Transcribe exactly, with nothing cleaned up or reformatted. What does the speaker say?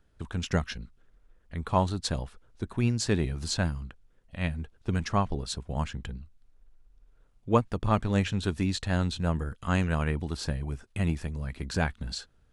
of construction, and calls itself the Queen City of the Sound and the metropolis of Washington. What the populations of these towns number I am not able to say with anything like exactness,